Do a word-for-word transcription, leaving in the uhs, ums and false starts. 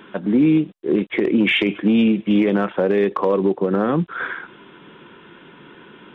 قبلی که این شکلی یه نفره کار بکنم